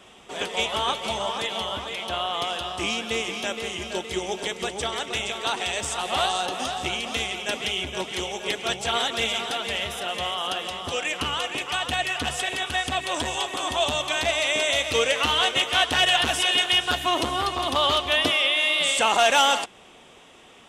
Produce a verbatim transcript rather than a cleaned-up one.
दीने नबी को क्यों के बचाने का है सवाल, दीने नबी को क्यों के बचाने का है सवाल। कुरान का दर असल में मफहूम हो गए, कुरान का दर असल में मफहूम हो गए। सहरा